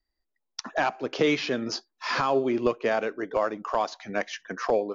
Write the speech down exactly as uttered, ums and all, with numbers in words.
applications how we look at it regarding cross-connection control.